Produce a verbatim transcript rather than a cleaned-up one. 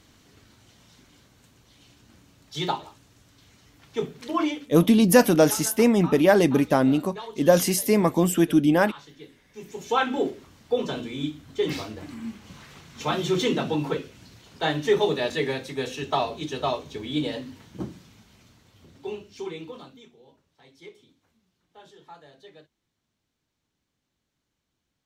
È utilizzato dal sistema imperiale britannico e dal sistema consuetudinario